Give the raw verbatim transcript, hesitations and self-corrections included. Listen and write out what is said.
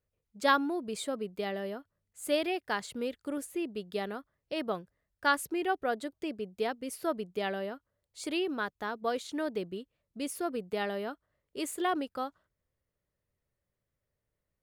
ଜାମ୍ମୁ ବିଶ୍ୱବିଦ୍ୟାଳୟ, ଶେର୍-ଏ-କାଶ୍ମୀର କୃଷି ବିଜ୍ଞାନ ଏବଂ କାଶ୍ମୀର ପ୍ରଯୁକ୍ତିବିଦ୍ୟା ବିଶ୍ୱବିଦ୍ୟାଳୟ, ଶ୍ରୀ ମାତା ବୈଷ୍ଣୋ ଦେବୀ ବିଶ୍ୱବିଦ୍ୟାଳୟ, ଇସ୍‌ଲାମିକ